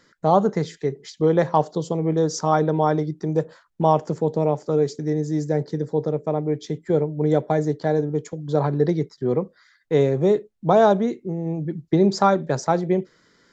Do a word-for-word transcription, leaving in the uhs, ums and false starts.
Daha da teşvik etmişti. Böyle hafta sonu böyle sahile mahalle gittiğimde martı fotoğrafları, işte denizi izleyen kedi fotoğrafı falan böyle çekiyorum. Bunu yapay zeka ile de böyle çok güzel hallere getiriyorum. Ee, ve bayağı bir m, benim sahip, ya sadece benim